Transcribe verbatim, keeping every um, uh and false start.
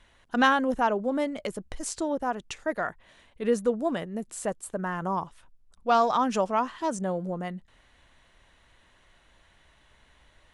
A man without a woman is a pistol without a trigger. It is the woman that sets the man off. Well, Enjolras has no woman.